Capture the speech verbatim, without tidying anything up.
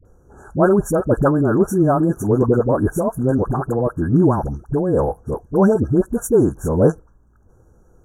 Why don't we start by telling our listening audience a little bit about yourself, and then we'll talk about your new album, Toil. So go ahead and hit the stage, Soleil.